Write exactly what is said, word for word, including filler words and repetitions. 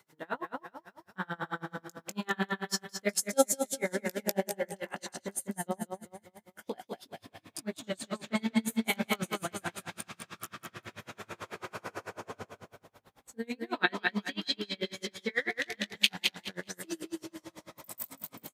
window. Um, and they're still secure because they're attached to this metal clip, which just opens and closes like that. So there you go. As you can see, she is secure.